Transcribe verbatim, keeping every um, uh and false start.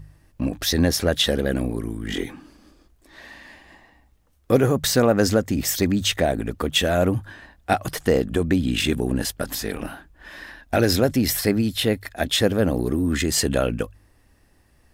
mu přinesla červenou růži. Odhopsala ve zlatých střevíčkách do kočáru a od té doby ji živou nespatřil. Ale zlatý střevíček a červenou růži si dal do